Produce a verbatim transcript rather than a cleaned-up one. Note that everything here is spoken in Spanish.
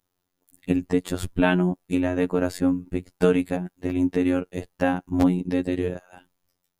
El techo es plano y la decoración pictórica del interior está muy deteriorada.